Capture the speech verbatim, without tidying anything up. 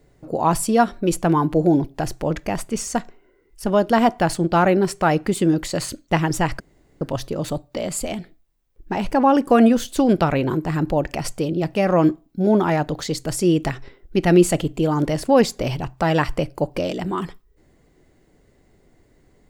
joku asia, mistä mä oon puhunut tässä podcastissa, sä voit lähettää sun tarinasta tai kysymyksessä tähän sähköpostiosoitteeseen. Mä ehkä valikoin just sun tarinan tähän podcastiin ja kerron mun ajatuksista siitä, mitä missäkin tilanteessa voisi tehdä tai lähteä kokeilemaan.